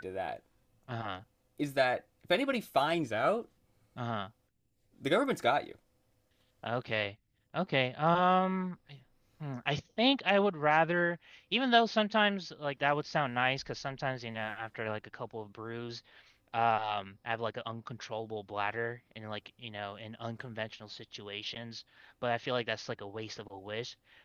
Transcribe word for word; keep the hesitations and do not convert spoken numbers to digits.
to that uh-huh. is that if anybody finds out, uh-huh. the government's got you. Okay. Okay. Um, I think I would rather, even though sometimes like that would sound nice, because sometimes, you know, after like a couple of brews, um, I have like an uncontrollable bladder in like, you know, in unconventional situations, but I feel like that's like a waste of a wish.